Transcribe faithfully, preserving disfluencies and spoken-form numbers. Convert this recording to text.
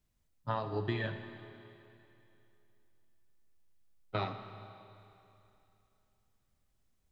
हाँ वो भी है। हाँ